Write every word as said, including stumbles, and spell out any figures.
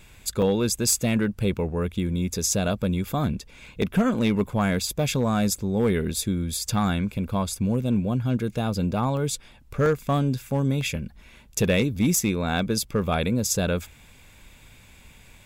S C O L is the standard paperwork you need to set up a new fund. It currently requires specialized lawyers whose time can cost more than one hundred thousand dollars per fund formation. Today, V C Lab is providing a set of